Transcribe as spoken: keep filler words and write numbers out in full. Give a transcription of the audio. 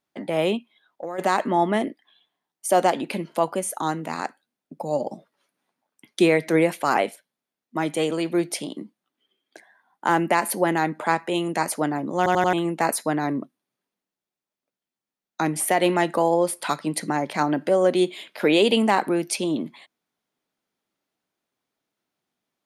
day or that moment so that you can focus on that goal. Gear three to five, my daily routine. Um, that's when I'm prepping. That's when I'm learning. That's when I'm I'm setting my goals, talking to my accountability, creating that routine.